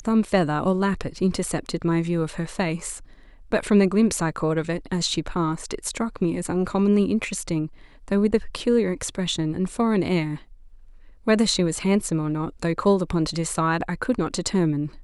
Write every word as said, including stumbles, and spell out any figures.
thumb feather or lappet intercepted my view of her face, but from the glimpse I caught of it as she passed, it struck me as uncommonly interesting, though with a peculiar expression and foreign air. Whether she was handsome or not, though called upon to decide, I could not determine.